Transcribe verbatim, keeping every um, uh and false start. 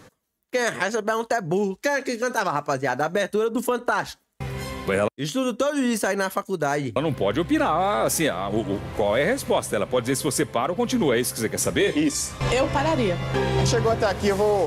Quem é? Essa pergunta é burro. Quem é que cantava, rapaziada? A abertura do Fantástico. Ela... Estudo todo isso aí na faculdade. Ela não pode opinar, assim, a, o, o, qual é a resposta. Ela pode dizer se você para ou continua. É isso que você quer saber? Isso. Eu pararia. Chegou até aqui, eu vou